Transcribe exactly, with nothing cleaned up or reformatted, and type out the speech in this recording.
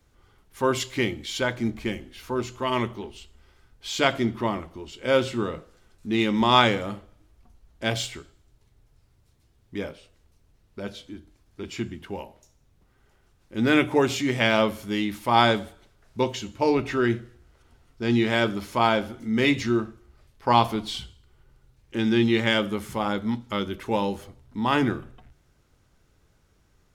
First Kings, Second Kings, First Chronicles, Second Chronicles, Ezra, Nehemiah, Esther. Yes, that's it. That should be twelve. And then, of course, you have the five books of poetry. Then you have the five major prophets. And then you have the five, uh, the twelve minor